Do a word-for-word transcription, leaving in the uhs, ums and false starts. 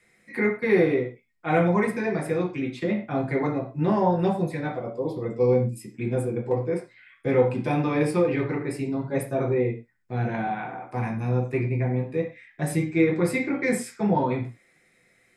Creo que a lo mejor está demasiado cliché, aunque bueno, no, no funciona para todos, sobre todo en disciplinas de deportes, pero quitando eso, yo creo que sí, nunca es tarde para, para nada técnicamente. Así que pues sí, creo que es como